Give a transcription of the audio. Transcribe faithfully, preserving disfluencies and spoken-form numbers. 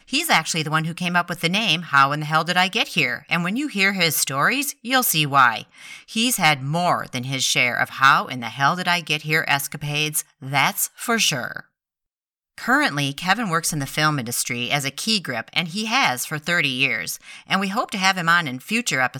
He's actually the one who came up with the name, How in the Hell Did I Get Here? And when you hear his stories, you'll see why. He's had more than his share of How in the Hell Did I Get Here escapades, that's for sure. Currently, Kevin works in the film industry as a key grip, and he has for thirty years, and we hope to have him on in future episodes